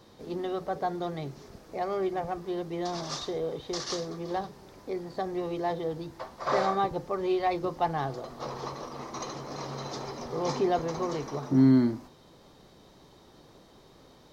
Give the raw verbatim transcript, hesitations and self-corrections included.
Il ne veut pas t'en donner. Et alors il a rempli le bidon chez, chez celui-là. Il est descendu au village et a dit, c'est normal que pour ir algo panado. Donc il avait volé quoi. Mm.